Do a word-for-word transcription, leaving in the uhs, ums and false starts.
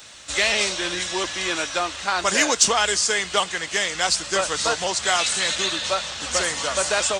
game than he would be in a dunk contest. But he would try this same dunk in a game. That's the difference. But, but, so most guys can't do the, but, the same dunk. But that's okay.